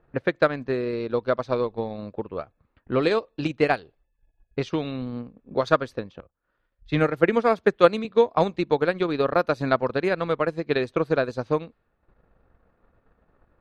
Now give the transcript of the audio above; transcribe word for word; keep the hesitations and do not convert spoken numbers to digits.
perfectamente lo que ha pasado con Courtois. Lo leo literal. Es un WhatsApp extenso. Si nos referimos al aspecto anímico, a un tipo que le han llovido ratas en la portería, no me parece que le destroce la desazón